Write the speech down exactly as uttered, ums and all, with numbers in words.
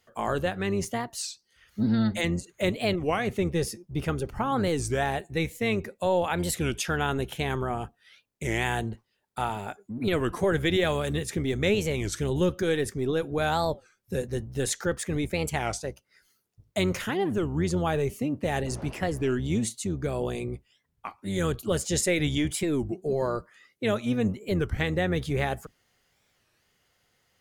are that many steps. Mm-hmm. And, and, and why I think this becomes a problem is that they think, oh, I'm just going to turn on the camera and, uh, you know, record a video and it's going to be amazing. It's going to look good. It's going to be lit well. The, the, the script's going to be fantastic. And kind of the reason why they think that is because they're used to going, you know, let's just say to YouTube, or, you know, even in the pandemic you had for